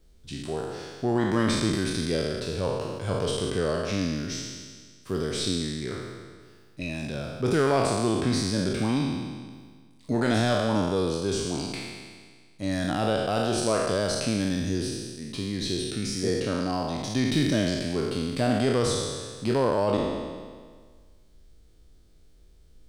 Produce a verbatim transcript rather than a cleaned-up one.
G four, where we bring speakers together to help help us prepare our juniors for their senior year. And uh, but there are lots of little pieces in between. We're going to have one of those this week, and I'd, I'd just like to ask Keenan in his to use his P C A terminology to do two things, if you would, Keenan. Kind of give us give our audience